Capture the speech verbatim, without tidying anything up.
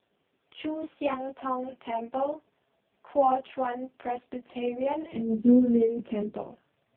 Chu Siang Tong Temple, Kuo Chuan Presbyterian and Yulin Temple.